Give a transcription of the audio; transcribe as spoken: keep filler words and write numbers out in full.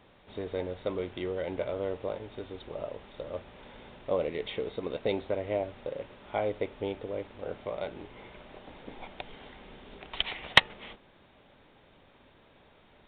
since I know some of you are into other appliances as well. So I wanted to show some of the things that I have that I think make life more fun.